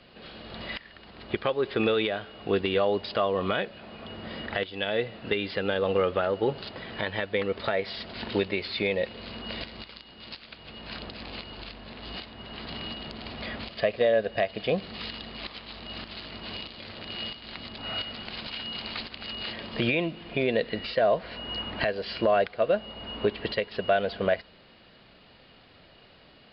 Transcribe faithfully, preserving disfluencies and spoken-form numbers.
You're probably familiar with the old style remote. As you know, these are no longer available and have been replaced with this unit. Take it out of the packaging. The un unit itself has a slide cover which protects the buttons from accident.